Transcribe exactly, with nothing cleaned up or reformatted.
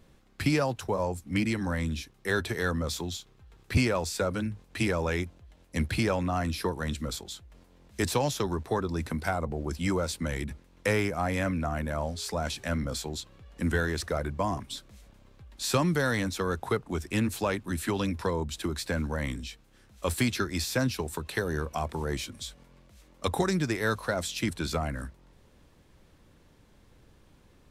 P L twelve medium-range air-to-air missiles, P L seven, P L eight, and P L nine short-range missiles. It's also reportedly compatible with U S-made A I M nine L M missiles and various guided bombs. Some variants are equipped with in-flight refueling probes to extend range, a feature essential for carrier operations. According to the aircraft's chief designer,